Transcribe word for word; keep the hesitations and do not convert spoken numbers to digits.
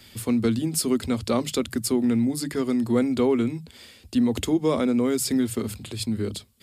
von Berlin zurück nach Darmstadt gezogenen Musikerin Gwen Dolan, die im Oktober eine neue Single veröffentlichen wird.